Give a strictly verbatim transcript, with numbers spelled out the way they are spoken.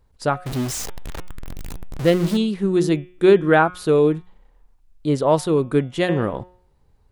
Socrates. Then he who is a good rhapsode is also a good general.